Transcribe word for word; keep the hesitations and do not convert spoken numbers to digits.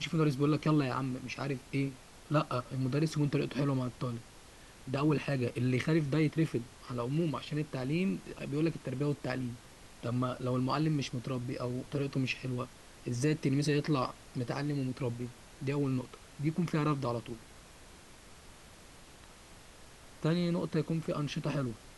تشوف مدرس بيقول لك يلا يا عم مش عارف ايه، لا المدرس يكون طريقته حلوه مع الطالب. ده اول حاجه، اللي يخالف ده يترفض على العموم، عشان التعليم بيقول لك التربيه والتعليم. لما لو المعلم مش متربي او طريقته مش حلوه، ازاي التلميذ هيطلع متعلم ومتربي؟ دي اول نقطه، دي يكون فيها رفض على طول. تاني نقطه، يكون في انشطه حلوه.